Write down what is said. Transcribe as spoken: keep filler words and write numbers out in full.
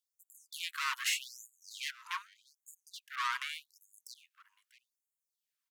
एकादशी शुभं पुराणे वर्णितम्।